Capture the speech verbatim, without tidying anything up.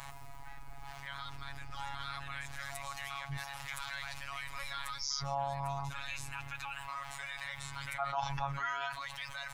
So, noch ein paar Mühe.